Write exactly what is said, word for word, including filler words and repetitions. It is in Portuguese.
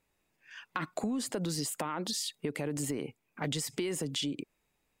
à custa dos estados, eu quero dizer, a despesa de